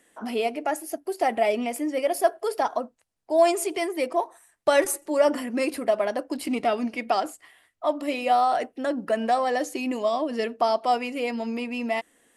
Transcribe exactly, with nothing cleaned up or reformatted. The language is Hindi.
भैया के पास तो सब कुछ था, ड्राइविंग लाइसेंस वगैरह सब कुछ था, और कोइंसिडेंस देखो, पर्स पूरा घर में ही छूटा पड़ा था, कुछ नहीं था उनके पास। अब भैया इतना गंदा वाला सीन हुआ, उधर पापा भी थे, मम्मी भी, मैं